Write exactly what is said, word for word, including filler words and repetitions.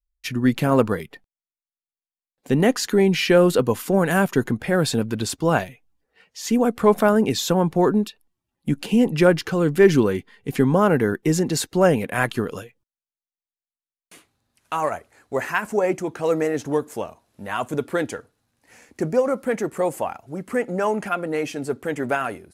should recalibrate. The next screen shows a before and after comparison of the display. See why profiling is so important? You can't judge color visually if your monitor isn't displaying it accurately. Alright, we're halfway to a color-managed workflow. Now for the printer. To build a printer profile, we print known combinations of printer values.